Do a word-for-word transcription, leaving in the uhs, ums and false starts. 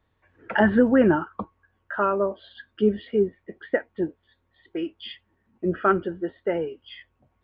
As a winner, Carlos gives his acceptance speech in front of the stage.